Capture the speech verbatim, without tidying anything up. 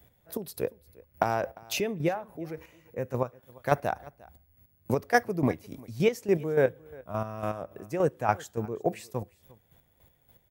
отсутствие. А чем я хуже этого кота? Вот как вы думаете, если бы а, сделать так, чтобы общество